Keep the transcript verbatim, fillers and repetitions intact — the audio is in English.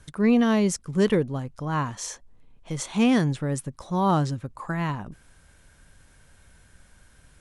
His green eyes glittered like glass. His hands were as the claws of a crab.